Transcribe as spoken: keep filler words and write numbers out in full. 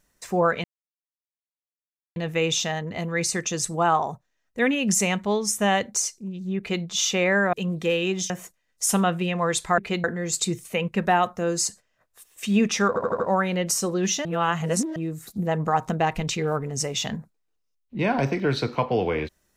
for innovation and research as well. Are there any examples that you could share, engage with some of VMware's partners to think about those future-oriented solutions? You've then brought them back into your organization. Yeah, I think there's a couple of ways.